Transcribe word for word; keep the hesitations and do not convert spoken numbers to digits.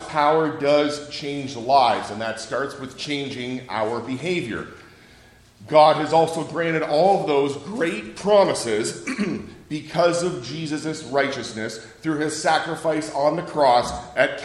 power does change lives, and that starts with changing our behavior. God has also granted all of those great promises because of Jesus' righteousness through his sacrifice on the cross at